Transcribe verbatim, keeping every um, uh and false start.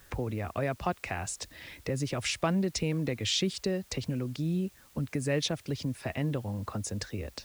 Podia, euer Podcast, der sich auf spannende Themen der Geschichte, Technologie und gesellschaftlichen Veränderungen konzentriert.